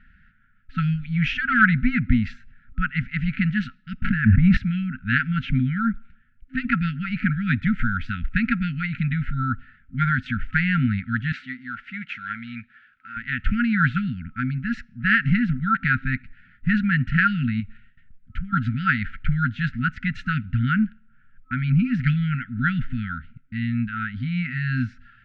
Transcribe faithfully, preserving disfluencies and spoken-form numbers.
So you should already be a beast, but if, if you can just up that beast mode that much more, think about what you can really do for yourself. Think about what you can do for whether it's your family or just your, your future. I mean, uh, at twenty years old, I mean, this that his work ethic, his mentality towards life, towards just let's get stuff done, I mean, he's going real far, and uh, he is